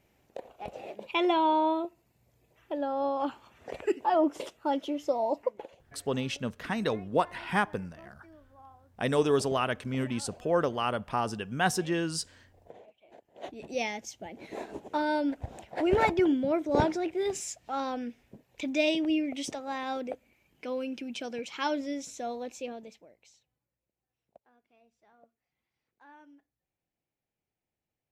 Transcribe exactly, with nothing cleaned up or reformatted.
Hello. Hello. I will hunt your soul. Explanation of kind of what happened there. I know there was a lot of community support, a lot of positive messages. Yeah, it's fine. Um, we might do more vlogs like this. Um, today we were just allowed going to each other's houses, so let's see how this works. Okay, so, um...